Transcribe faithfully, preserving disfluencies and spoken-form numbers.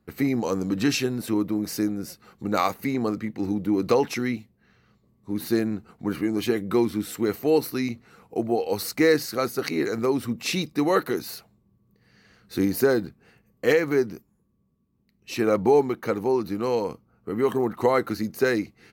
Ma'afim on the magicians who are doing sins. Mena'afim on the people who do adultery, who sin. Those who swear falsely. And those who cheat the workers. So he said, Eved Sherabo Mekarvol Dino. Rabbi Yochanan would cry because he'd say,